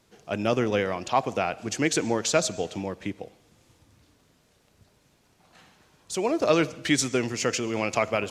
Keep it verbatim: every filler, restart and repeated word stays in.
another layer on top of that, which makes it more accessible to more people. So one of the other pieces of the infrastructure that we want to talk about is